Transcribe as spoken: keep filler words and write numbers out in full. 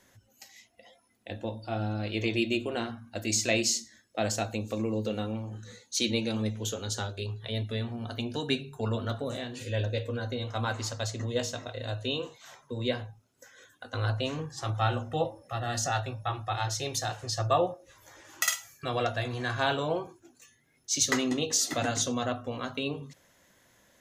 Yan po, uh, i-ready ko na at i-slice para sa ating pagluluto ng sinigang na may puso ng saging. Ayan po yung ating tubig, kulo na po. Ayan, ilalagay po natin yung kamatis sa sibuyas sa ating luya. At ang ating sampalok po para sa ating pampaasim sa ating sabaw. Na wala tayong hinahalong seasoning mix para sumarap pong ating